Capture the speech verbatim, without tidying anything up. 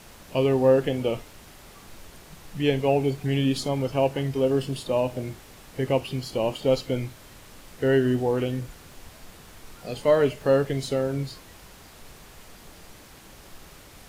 other work and to be involved with the community some with helping deliver some stuff and pick up some stuff. So that's been very rewarding. As far as prayer concerns,